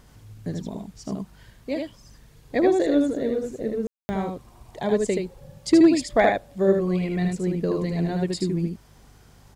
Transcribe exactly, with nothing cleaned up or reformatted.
as well. So yeah, it was it was it was it was about, I would say, two weeks prep verbally and mentally, building another two weeks